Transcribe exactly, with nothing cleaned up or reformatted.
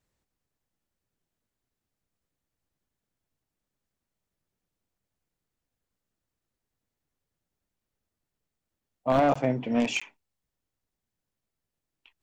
اه فهمت ماشي.